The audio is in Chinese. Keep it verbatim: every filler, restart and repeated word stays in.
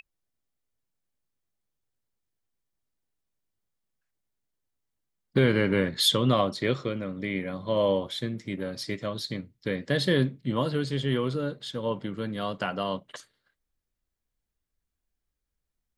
对对对，手脑结合能力，然后身体的协调性，对。但是羽毛球其实有的时候，比如说你要打到